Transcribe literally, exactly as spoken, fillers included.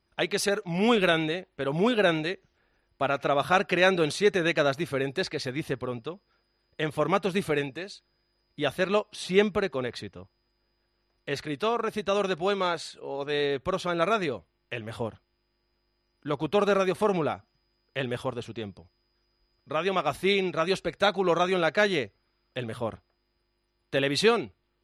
Hay que ser muy grande, pero muy grande, para trabajar creando en siete décadas diferentes, que se dice pronto, en formatos diferentes, y hacerlo siempre con éxito. ¿Escritor, recitador de poemas o de prosa en la radio? El mejor. ¿Locutor de Radio Fórmula? El mejor de su tiempo. ¿Radio Magazine, radio espectáculo, radio en la calle? El mejor. ¿Televisión?